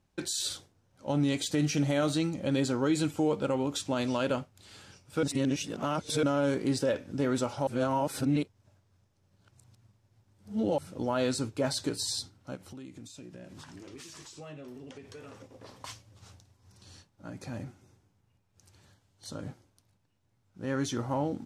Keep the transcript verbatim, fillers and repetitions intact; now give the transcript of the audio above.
It's on the extension housing, and there's a reason for it that I will explain later. First thing to know is that there is a hot valve of layers of gaskets. Hopefully you can see that. We just explain it a little bit better. Okay, so there is your hole.